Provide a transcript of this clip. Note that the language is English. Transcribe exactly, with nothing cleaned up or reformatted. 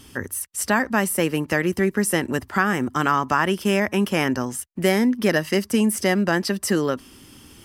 Start by saving thirty-three percent with Prime on all body care and candles. Then get a fifteen-stem bunch of tulips.